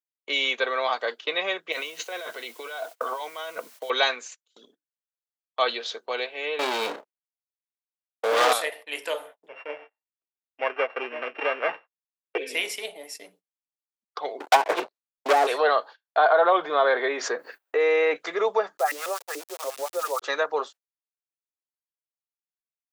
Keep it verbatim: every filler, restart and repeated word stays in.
Y terminamos acá. ¿Quién es el pianista de la película Roman Polanski? Ah, oh, yo sé cuál es él. No ah. sé, listo. Uh-huh. Morgan Freeman, no quiero, ¿no? Sí, sí, sí. Oh, vale, bueno, ahora la última, a ver, ¿qué dice? Eh, ¿Qué grupo español se hizo famoso en los ochenta por